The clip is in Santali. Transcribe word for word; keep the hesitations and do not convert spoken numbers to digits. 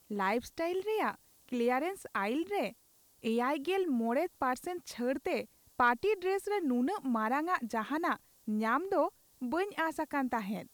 ᱞᱟᱭᱤᱯᱷᱥᱴᱟᱭᱤᱞ ᱨᱮᱭᱟᱜ ᱠᱞᱤᱭᱟᱨᱮᱱᱥ ᱟᱭᱤᱞ ᱨᱮ ᱮᱭᱟᱭ ᱜᱮᱞ ᱢᱚᱬᱮ ᱯᱟᱨᱥᱮᱱᱴ ᱪᱷᱟᱹᱲᱛᱮ ᱯᱟᱨᱴᱤ ᱰᱨᱮᱥ ᱨᱮ ᱱᱩᱱᱟᱹᱜ ᱢᱟᱨᱟᱝᱼᱟᱜ ᱡᱟᱦᱟᱱᱟᱜ ᱧᱟᱢ ᱫᱚ ᱵᱟᱹᱧ ᱟᱸᱥ ᱟᱠᱟᱱ ᱛᱟᱦᱮᱸᱫ ᱾